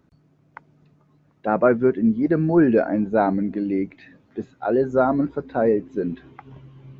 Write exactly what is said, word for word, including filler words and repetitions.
Dabei wird in jede Mulde ein Samen gelegt, bis alle Samen verteilt sind.